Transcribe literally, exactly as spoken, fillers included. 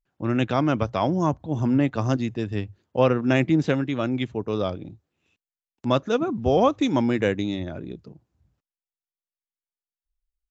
उन्होंने कहा मैं बताऊं आपको हमने कहाँ जीते थे, और नाइनटीन सेवेंटी वन की फोटोज आ गई। मतलब है बहुत ही मम्मी डैडी हैं यार ये तो।